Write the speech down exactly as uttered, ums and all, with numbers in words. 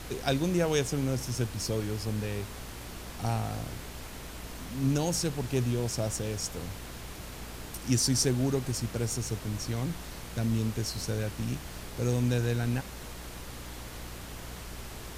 algún día voy a hacer uno de estos episodios donde uh, no sé por qué Dios hace esto. Y estoy seguro que si prestas atención, también te sucede a ti. Pero donde de la nada